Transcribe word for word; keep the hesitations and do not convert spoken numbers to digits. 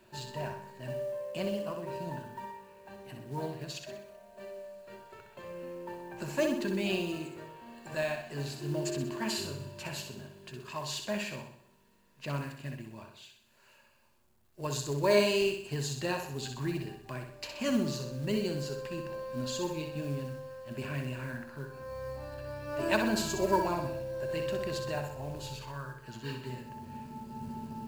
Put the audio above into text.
his death than any other human in world history. The thing to me that is the most impressive testament to how special John F. Kennedy was, was the way his death was greeted by tens of millions of people in the Soviet Union and behind the Iron Curtain. The evidence is overwhelming that they took his death almost as hard as we did.